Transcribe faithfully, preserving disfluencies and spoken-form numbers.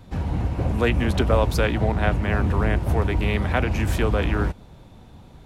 Late news develops that you won't have Marin Durant for the game. How did you feel that you were